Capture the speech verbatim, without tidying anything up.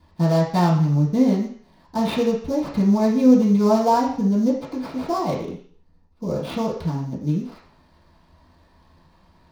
Had I found him within, I should have placed him where he would enjoy life in the midst of society, for a short time at least.